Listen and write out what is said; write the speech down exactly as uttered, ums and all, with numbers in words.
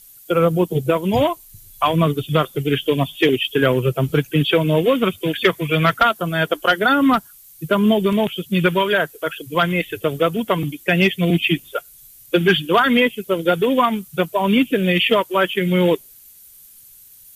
которые работают давно, а у нас государство говорит, что у нас все учителя уже там предпенсионного возраста, у всех уже накатана эта программа, и там много новшеств не добавляется, так что два месяца в году там бесконечно учиться. То бишь два месяца в году вам дополнительно еще оплачиваемый отпуск.